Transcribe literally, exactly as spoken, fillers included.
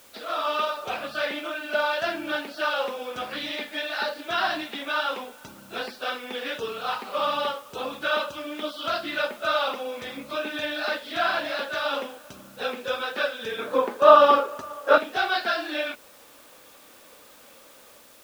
وحسين لا لن ننساه نحيي في الأزمان دماه نستنهض الأحرار وهتاف النصرة لباه من كل الأجيال أتاه دمدمة للكفار دمدمة للكفار